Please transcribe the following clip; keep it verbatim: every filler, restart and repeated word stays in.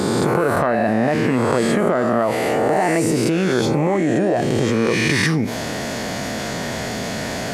put a card in the next turn you can play two cards in a row. But that makes it dangerous. The more you do that, because you go